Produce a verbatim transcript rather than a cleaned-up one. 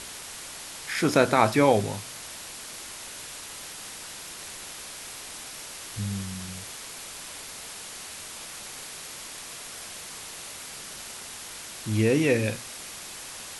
是在大叫吗？嗯，爷爷